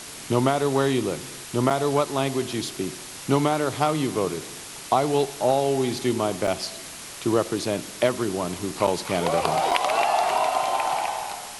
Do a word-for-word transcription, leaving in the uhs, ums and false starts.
No matter where you live, no matter what language you speak, no matter how you voted, I will always do my best to represent everyone who calls Canada home.